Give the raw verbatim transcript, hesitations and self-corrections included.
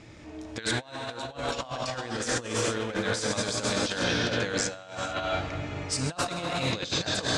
There's one, there's one commentary in this playthrough, and there's some other stuff in German, but there's, uh, there's nothing in English. That's